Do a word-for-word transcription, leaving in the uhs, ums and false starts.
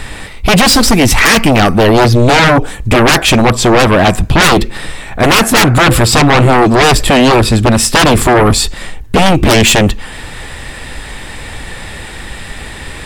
He just looks like he's hacking out there. He has no direction whatsoever at the plate. And that's not good for someone who, the last two years, has been a steady force, being patient.